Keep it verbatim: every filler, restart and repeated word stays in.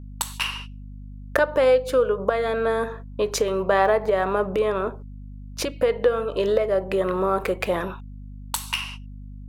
Ka pe iculo banyana i ceng baraja ma bino ci pe dong ilega gin mo keken.